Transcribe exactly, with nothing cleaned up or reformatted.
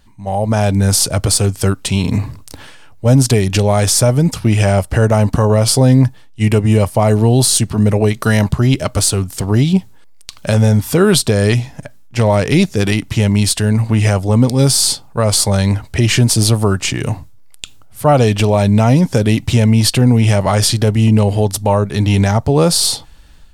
Mall Madness episode thirteen. Wednesday, July seventh, we have Paradigm Pro Wrestling U W F I Rules Super Middleweight Grand Prix episode three. And then Thursday, July eighth at eight p.m. Eastern, we have Limitless Wrestling Patience is a Virtue. Friday, July ninth at eight p.m. Eastern, we have I C W No Holds Barred Indianapolis.